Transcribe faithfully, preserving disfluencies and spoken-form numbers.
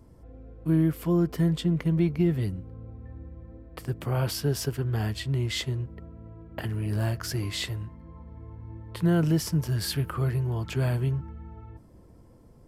where your full attention can be given to the process of imagination and relaxation. Do not listen to this recording while driving